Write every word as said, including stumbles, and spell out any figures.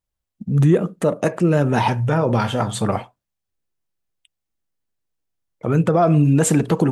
دي اكتر اكله بحبها وبعشقها بصراحه. طب انت بقى من الناس اللي بتاكل